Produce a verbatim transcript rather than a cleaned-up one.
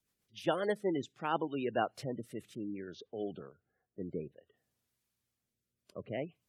Jonathan is probably about ten to fifteen years older than David. Okay?